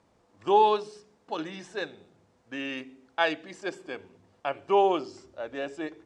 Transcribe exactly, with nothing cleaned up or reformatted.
those policing the I P system and those, I dare say,